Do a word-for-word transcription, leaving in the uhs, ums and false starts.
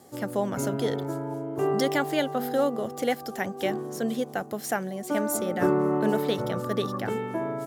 kan formas av Gud. Du kan få hjälp av frågor till eftertanke som du hittar på församlingens hemsida under fliken predikan.